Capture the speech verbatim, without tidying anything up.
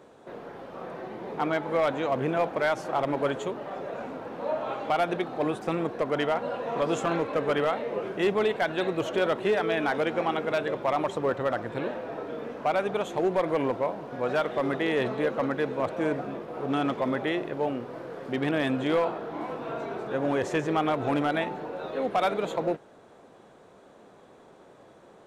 आम एक अभिनव प्रयास आरंभ करूँ पारादीप पॉल्यूशन मुक्त करवा प्रदूषण मुक्त करवा यही कार्य को दृष्टि रखी आम नागरिक मानकर आज एक परामर्श बैठक डाकिलु पारादीपर सबु वर्ग लोक बजार कमिटी एसडीए कमिटी बस्ती उन्नयन कमिटी एवं विभिन्न एनजीओ एवं एसएचजी मान भौणी मैंने पारादीपर सब